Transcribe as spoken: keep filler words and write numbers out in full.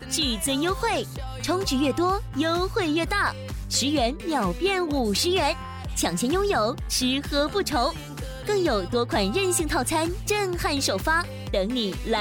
剧增优惠，充值越多优惠越大，十元秒变五十元，抢先拥有，吃喝不愁，更有多款任性套餐震撼首发，等你来